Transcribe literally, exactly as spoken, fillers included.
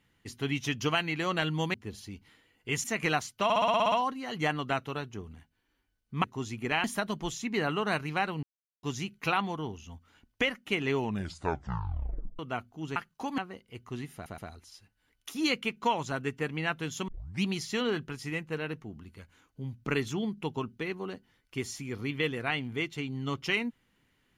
Questo dice Giovanni Leone al momento e sa che la storia gli hanno dato ragione. Ma così grande è stato possibile allora arrivare a un così clamoroso? Perché Leone è stato da accuse ma come e così fa- false? Chi e che cosa ha determinato insomma dimissione del Presidente della Repubblica? Un presunto colpevole che si rivelerà invece innocente